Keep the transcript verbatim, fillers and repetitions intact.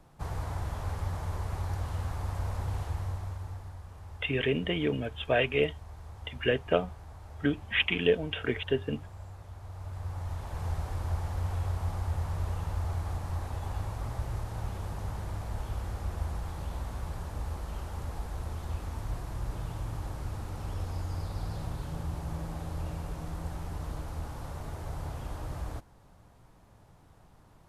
Die Rinde junger Zweige, die Blätter, Blütenstiele und Früchte sind